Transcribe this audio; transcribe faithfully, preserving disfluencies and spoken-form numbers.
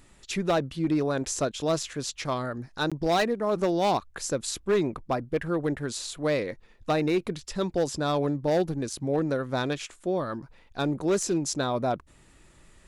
To thy beauty lent such lustrous charm, and blinded are the locks of spring by bitter winter's sway. Thy naked temples now in baldness mourn their vanished form, and glistens now that